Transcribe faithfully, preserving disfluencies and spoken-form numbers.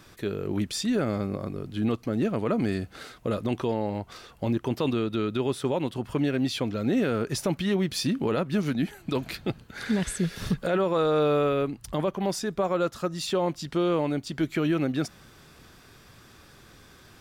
euh, Wipsy hein, d'une autre manière. Voilà, mais voilà, donc on, on est content de, de, de recevoir notre première émission de l'année, euh, estampillée Wipsy. Voilà, bienvenue. Donc, merci. Alors, euh, on va commencer par la tradition un petit peu. On est un petit peu curieux, on aime bien